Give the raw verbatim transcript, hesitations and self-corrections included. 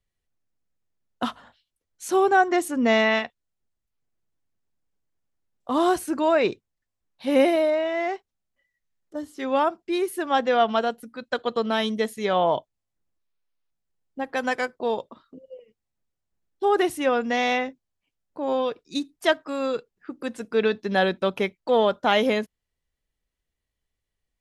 あ、そうなんですね。ああ、すごい。へえ。私、ワンピースまではまだ作ったことないんですよ。なかなかこう、そうですよね。こう、一着服作るってなると結構大変